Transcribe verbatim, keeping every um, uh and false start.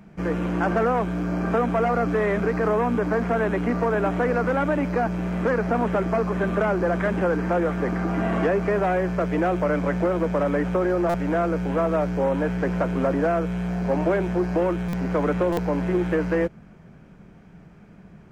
Hasta luego. Fueron palabras de Enrique Rodón, defensa del equipo de las Águilas del América. Regresamos al palco central de la cancha del Estadio Azteca. Y ahí queda esta final para el recuerdo, para la historia, una final jugada con espectacularidad, con buen fútbol y sobre todo con tintes de